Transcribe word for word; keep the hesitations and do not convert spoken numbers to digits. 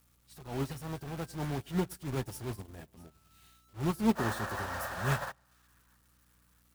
人がお医者さんの友達のもう火のつき具合ってすごいですもんね。やっぱもうものすごくおっしゃってくれますよね。